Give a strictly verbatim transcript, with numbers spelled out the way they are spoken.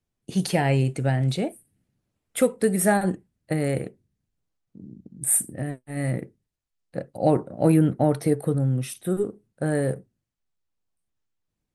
hikayeydi bence. Çok da güzel e, s- e, or- oyun ortaya konulmuştu. E,